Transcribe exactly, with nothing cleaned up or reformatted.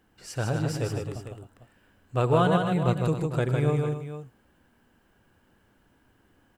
सहज स्वरूप। भगवान अपने भक्तों को कर्मियों